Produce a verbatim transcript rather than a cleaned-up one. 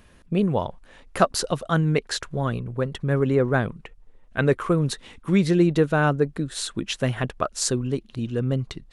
Meanwhile, cups of unmixed wine went merrily around, and the crones greedily devoured the goose which they had but so lately lamented.